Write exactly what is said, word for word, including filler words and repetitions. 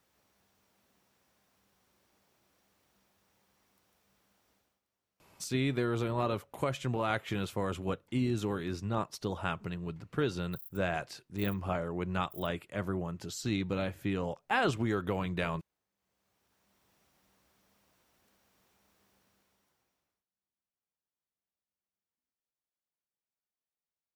See, there's a lot of questionable action as far as what is or is not still happening with the prison that the Empire would not like everyone to see, but I feel as we are going down